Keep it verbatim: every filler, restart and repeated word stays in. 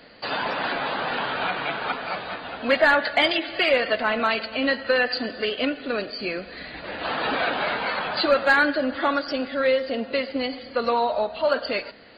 Without any fear that I might inadvertently influence you to abandon promising careers in business, the law, or politics,